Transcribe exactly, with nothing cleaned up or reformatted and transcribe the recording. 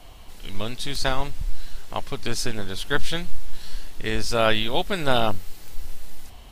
Ubuntu sound, I'll put this in the description, is uh, you open the